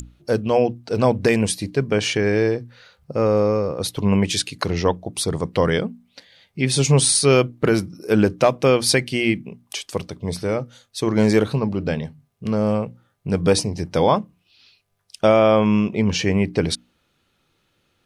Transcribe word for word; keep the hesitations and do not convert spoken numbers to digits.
едно от, една от дейностите беше а, астрономически кръжок, обсерватория. И всъщност през летата, всеки четвъртък, мисля, се организираха наблюдения на небесните тела. А, имаше едни телескопи,